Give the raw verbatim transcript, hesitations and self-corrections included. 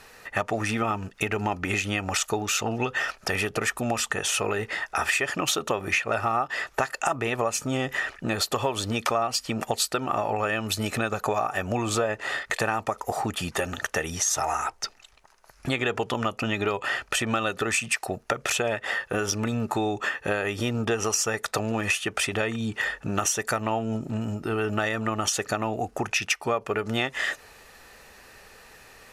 Já používám i doma běžně mořskou sůl, takže trošku mořské soli a všechno se to vyšlehá tak, aby vlastně z toho vznikla s tím octem a olejem vznikne taková emulze, která pak ochutí ten který salát. Někde potom na to někdo přimele trošičku pepře z mlýnku, jinde zase k tomu ještě přidají nasekanou, najemno nasekanou okurčičku a podobně.